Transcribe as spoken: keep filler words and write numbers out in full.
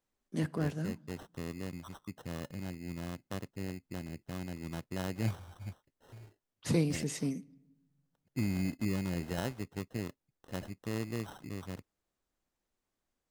¿De acuerdo? Este, que esto lo hemos escuchado en alguna parte del planeta o en alguna playa. Sí, sí, sí. Y, y bueno, ya yo creo que casi todos los, los